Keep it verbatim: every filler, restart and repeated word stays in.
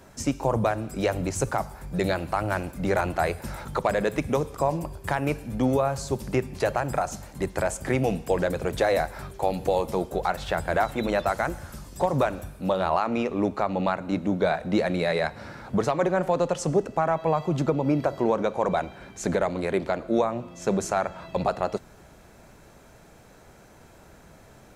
si korban yang disekap dengan tangan dirantai. Kepada detik titik com, Kanit dua Subdit Jatandras di Treskrimum Polda Metro Jaya, Kompol Teuku Arsya Kadafi menyatakan korban mengalami luka memar diduga dianiaya. Bersama dengan foto tersebut, para pelaku juga meminta keluarga korban segera mengirimkan uang sebesar empat ratus